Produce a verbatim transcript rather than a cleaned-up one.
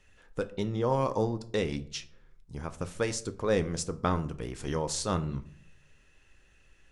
that in your old age you have the face to claim Mister Bounderby for your son.